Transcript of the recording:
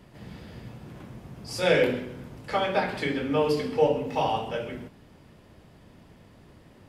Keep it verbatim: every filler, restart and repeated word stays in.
So, coming back to the most important part that we